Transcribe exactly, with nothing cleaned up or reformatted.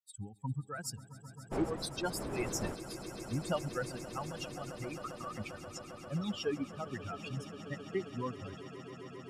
Tool from Progressive. It works just the way it says. You tell Progressive how much you want to pay for car insurance, and they'll show you coverage options that fit your budget.